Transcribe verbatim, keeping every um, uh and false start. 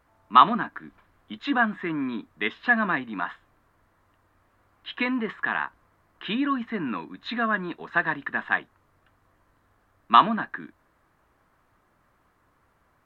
まもなくいちばん線に列車が参ります。危険ですから黄色い線の内側にお下がりください。まもなく